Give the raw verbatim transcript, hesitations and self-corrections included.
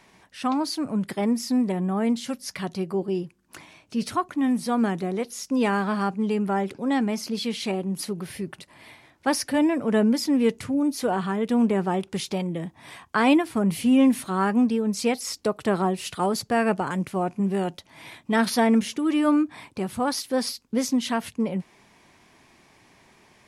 Chancen und Grenzen der neuen Schutzkategorie. Die trockenen Sommer der letzten Jahre haben dem Wald unermessliche Schäden zugefügt. Was können oder müssen wir tun zur Erhaltung der Waldbestände? Eine von vielen Fragen, die uns jetzt Doktor Ralf Strausberger beantworten wird. Nach seinem Studium der Forstwissenschaften in